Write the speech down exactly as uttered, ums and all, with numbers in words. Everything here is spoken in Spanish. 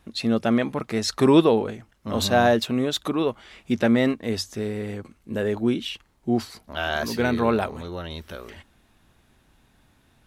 sino también porque es crudo, güey. Uh-huh. O sea, el sonido es crudo. Y también, este, la de Wish, uff, ah, sí, gran rola, güey. Muy bonita, güey.